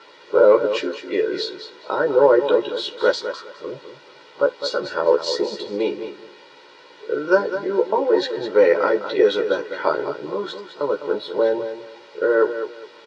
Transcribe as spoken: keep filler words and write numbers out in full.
Well, the truth is, I know I don't express it, but somehow it seemed to me that you always convey ideas of that kind with most eloquence when, er,